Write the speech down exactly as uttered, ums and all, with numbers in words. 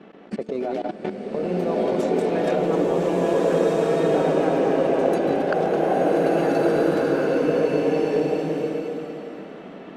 सकेगा। और इन लोगों को